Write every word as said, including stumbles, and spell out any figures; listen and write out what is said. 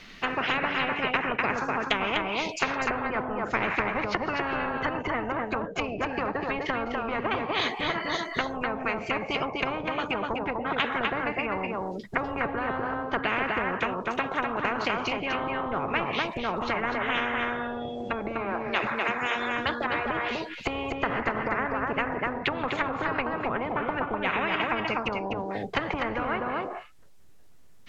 Em có hai ba hai thì áp lực quả xong bỏ chạy á, xong rồi đồng nghiệp phải phải hết sức là thân thể nó chủ trì các kiểu cho phi sờ làm việc ấy. Đồng nghiệp phải xếp thì ok nhưng mà kiểu công việc nó áp lực cái kiểu đồng nghiệp là thật ra kiểu trong trong trong phòng người ta sẽ chia theo nhỏ mấy nhỏ sẽ làm hàng rồi để nhỏ nhỏ hàng nước ngoài đi thì tận tận quá mình thì đang đang chung một phòng mình mỗi lên một công việc của nhỏ ấy còn sẽ kiểu thân thiện thôi.